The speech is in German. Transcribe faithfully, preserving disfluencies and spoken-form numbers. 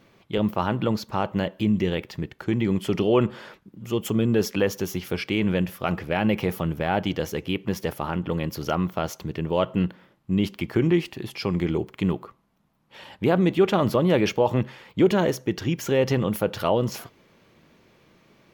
ihrem Verhandlungspartner indirekt mit Kündigung zu drohen. So zumindest lässt es sich verstehen, wenn Frank Wernicke von Verdi das Ergebnis der Verhandlungen zusammenfasst mit den Worten: Nicht gekündigt ist schon gelobt genug. Wir haben mit Jutta und Sonja gesprochen. Jutta ist Betriebsrätin und Vertrauens...